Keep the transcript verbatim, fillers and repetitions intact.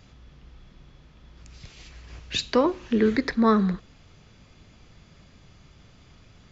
что любит маму